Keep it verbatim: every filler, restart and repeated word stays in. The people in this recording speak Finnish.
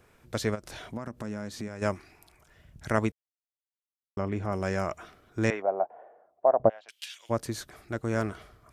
Pesivät varpajaisia ja ravitella lihalla ja leivällä. Varpajaiset ovat siis näköjään